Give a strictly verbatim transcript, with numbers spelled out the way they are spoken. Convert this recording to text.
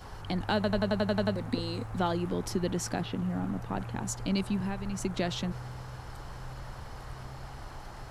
and other would be valuable to the discussion here on the podcast. And if you have any suggestions,